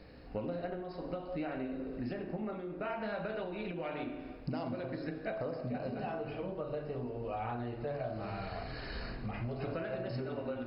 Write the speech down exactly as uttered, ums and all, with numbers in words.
والله أنا ما صدقت يعني. لذلك هم من بعدها بدأوا يقلبوا عليه. نعم خلاص. كأن عن الحروب التي عانيتها مع محمود في قناة الناس الأول